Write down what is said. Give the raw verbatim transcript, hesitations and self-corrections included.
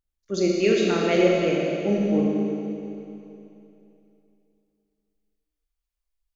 Positius en el medi ambient, un punt.